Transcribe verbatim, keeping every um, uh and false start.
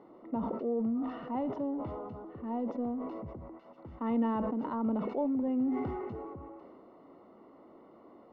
nach oben, halte, halte, einatmen, Arme nach oben bringen,